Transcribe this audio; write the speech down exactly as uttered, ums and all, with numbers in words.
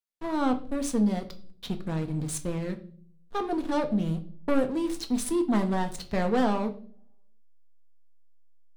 "Ah, Percinet," she cried in despair, "come and help me, or at least receive my last farewell."